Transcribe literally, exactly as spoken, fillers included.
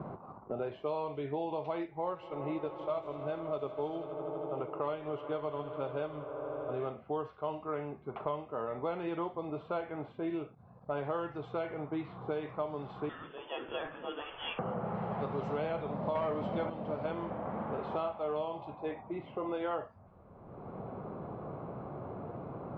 And I saw, and behold, a white horse, and he that sat on him had a bow, and a crown was given unto him, and he went forth conquering to conquer. And when he had opened the second seal, I heard the second beast say, Come and see. That was red, and power was given to him that sat thereon to take peace from the earth.